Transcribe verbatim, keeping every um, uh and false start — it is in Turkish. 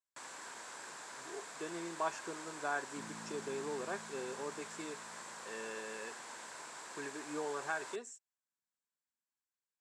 Bu dönemin başkanının verdiği bütçeye dayalı olarak e, oradaki e, kulübe üye olan herkes